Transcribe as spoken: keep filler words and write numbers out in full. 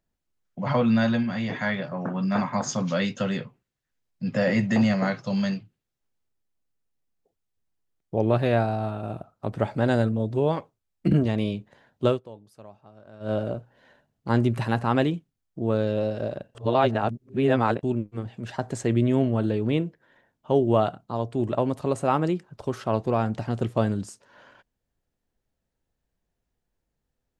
وبحاول ان انا الم اي حاجه او ان انا احصل باي طريقه. انت ايه الدنيا معاك؟ طمني. والله يا عبد الرحمن، انا الموضوع يعني لا يطاق بصراحه. آه، عندي امتحانات عملي، والله يلعب على طول، مش حتى سايبين يوم ولا يومين. هو على طول اول ما تخلص العملي هتخش على طول على امتحانات الفاينلز.